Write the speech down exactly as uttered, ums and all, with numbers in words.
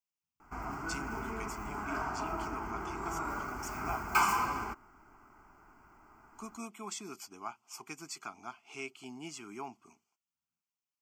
人の拒絶により腎機能が低下する可能性があります。腹腔鏡手術では、阻血時間が平均にじゅうよんぷん。